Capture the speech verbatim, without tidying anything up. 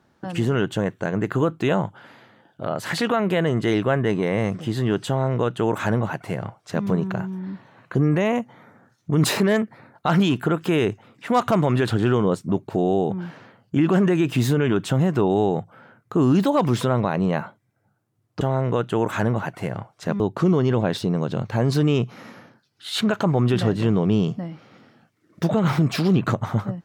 귀순을 요청했다. 근데 그것도요. 어, 사실관계는 이제 일관되게 귀순 요청한 것 쪽으로 가는 것 같아요. 제가 음. 보니까. 근데 문제는 아니 그렇게 흉악한 범죄를 저질러 놓고 음. 일관되게 귀순을 요청해도 그 의도가 불순한 거 아니냐. 요청한 것 쪽으로 가는 것 같아요. 제가 음. 그 논의로 갈 수 있는 거죠. 단순히 심각한 범죄를 네. 저지른 놈이 네. 북한 가면 죽으니까. 네.